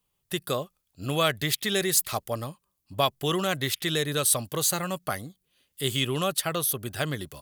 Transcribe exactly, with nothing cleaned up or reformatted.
ତିକ ନୂଆ ଡିଷ୍ଟିଲେରି ସ୍ଥାପନ ବା ପୁରୁଣା ଡିଷ୍ଟିଲେରିର ସମ୍ପ୍ରସାରଣ ପାଇଁ ଏହି ଋଣ ଛାଡ଼ ସୁବିଧା ମିଳିବ ।